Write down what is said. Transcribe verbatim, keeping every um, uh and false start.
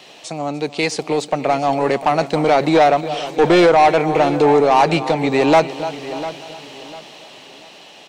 பசங்க வந்து case close பண்றாங்க, அவங்களுடைய பணத்திமிர அதிகாரம், ஒபே யுவர் ஆர்டர்ன்ற அந்த ஒரு ஆதிக்கம், இது எல்லா